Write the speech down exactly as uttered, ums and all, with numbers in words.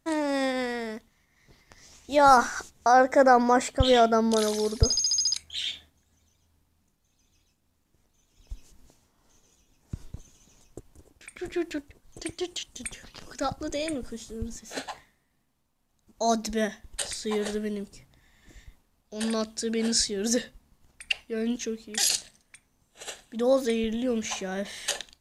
Ya arkadan başka bir adam bana vurdu. Çok tatlı değil mi kuşların sesi? Hadi be, sıyırdı benimki. Onun attığı beni sıyırdı. Yani çok iyi. Bir de o zehirliyormuş ya.